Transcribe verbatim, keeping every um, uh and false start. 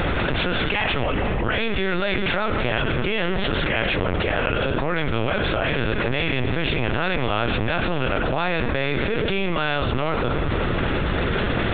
Saskatchewan. Reindeer Lake Trout Camp in Saskatchewan, Canada, according to the website, is a Canadian fishing and hunting lodge nestled in a quiet bay fifteen miles north of